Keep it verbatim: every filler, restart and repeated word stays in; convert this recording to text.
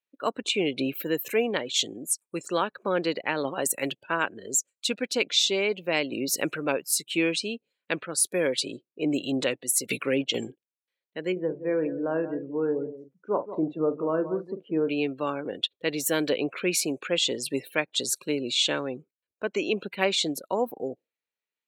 opportunity for the three nations, with like-minded allies and partners, to protect shared values and promote security and prosperity in the Indo-Pacific region. Now, these are very loaded words dropped into a global security environment that is under increasing pressures, with fractures clearly showing. But the implications of AUKUS